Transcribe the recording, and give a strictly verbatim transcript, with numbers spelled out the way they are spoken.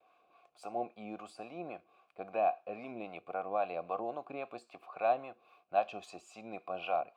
В самом Иерусалиме, когда римляне прорвали оборону крепости, в храме начался сильный пожар,